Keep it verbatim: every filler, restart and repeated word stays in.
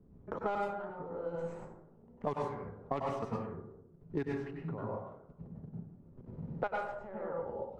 Okay, I'll just tell you. It is peacock. That's terrible.